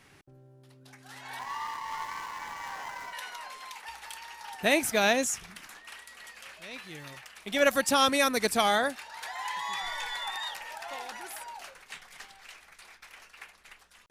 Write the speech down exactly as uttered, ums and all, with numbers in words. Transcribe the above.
Thanks, guys. Thank you. And give it up for Tommy on the guitar.